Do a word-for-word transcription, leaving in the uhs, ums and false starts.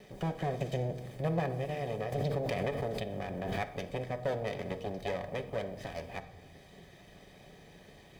ก็การจริงๆน้ำมันไม่ได้เลยนะจริงๆคนแก่ไม่ควรกินมันนะครับอย่างเช่นข้าวต้มเนี่ยอย่างจะกินเจียวไม่ควรใส่ครับ